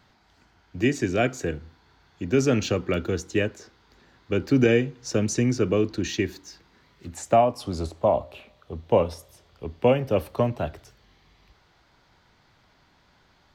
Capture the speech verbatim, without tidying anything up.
This is Axel. He doesn't shop Lacoste yet, but today something's about to shift. It starts with a spark, a post, a point of contact.